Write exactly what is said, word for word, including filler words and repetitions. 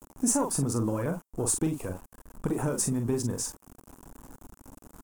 This helps him as a lawyer or speaker, but it hurts him in business.